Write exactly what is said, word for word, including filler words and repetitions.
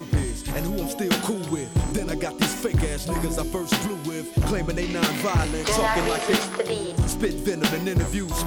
and who I'm still cool with. Then I got these fake ass niggas I first flew with, claiming they non-violent, talking like they spit venom in interviews.